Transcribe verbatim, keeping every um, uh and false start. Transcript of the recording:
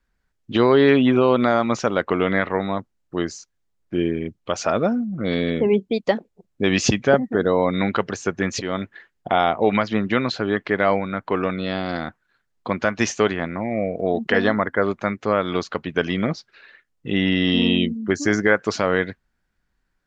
Yo he ido nada más a la colonia Roma, pues de pasada, De eh, visita. de visita, pero nunca presté atención a, o más bien yo no sabía que era una colonia con tanta historia, ¿no? O, o que haya Ujú, marcado tanto a los capitalinos y pues ujú. es grato saber